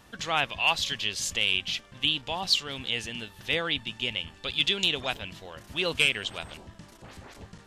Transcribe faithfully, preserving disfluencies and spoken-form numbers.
Drive Ostrich's stage, the boss room is in the very beginning, but you do need a weapon for it. Wheel Gator's weapon.